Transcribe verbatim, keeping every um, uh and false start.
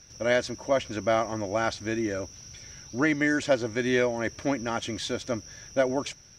that I had some questions about on the last video. Ray Mears has a video on a point notching system that works